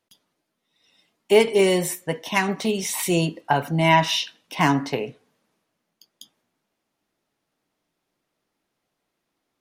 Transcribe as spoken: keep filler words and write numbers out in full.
It is the county seat of Nash County.